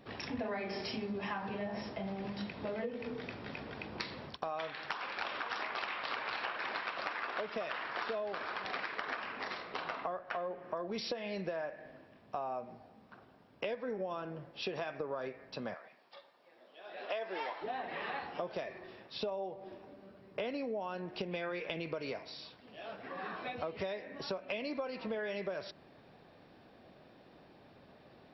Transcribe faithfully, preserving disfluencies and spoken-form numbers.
The right to happiness and liberty. Uh, okay, so are, are, are we saying that um, everyone should have the right to marry? Everyone. Yes. Okay, so anyone can marry anybody else. Okay, so anybody can marry anybody else.